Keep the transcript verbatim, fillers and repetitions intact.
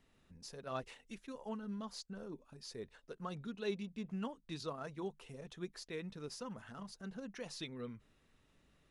said I. If your honour must know, I said, that my good lady did not desire your care to extend to the summer-house and her dressing-room.